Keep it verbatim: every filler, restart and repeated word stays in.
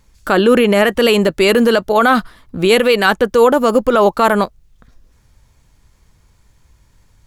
கல்லூரி நேரத்துல இந்த பேருந்துல போனா வியர்வை நாத்தத்தோட வகுப்புல உட்காரணும்.